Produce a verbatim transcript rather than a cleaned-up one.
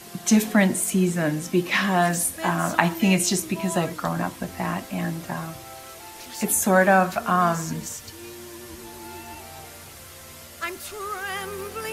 different seasons because uh, I think it's just because I've grown up with that, and uh, it's sort of um,